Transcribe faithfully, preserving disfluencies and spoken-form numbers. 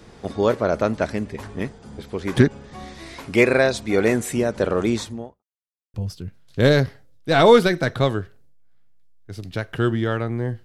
Un jugar para tanta gente, ¿eh? Es posible. Sí. Guerras, violencia, terrorismo. Poster. Yeah. Yeah, I always like that cover. There's some Jack Kirby art on there.